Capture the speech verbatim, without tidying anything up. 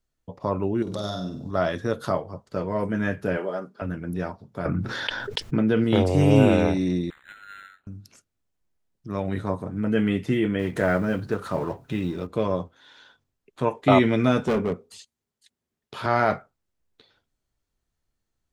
พอรู้อยู่บ้างหลายเทือกเขาครับแต่ก็ไม่แน่ใจว่าอันอันไหนมันยาวกว่ากันมันจะมีอืที่มลองวิเคราะห์ก่อนมันจะมีที่อเมริกาน่าจะเป็นเทือกเขาล็อกกี้แล้วก็ล็อกกี้มันครับน่าจะแบบพาด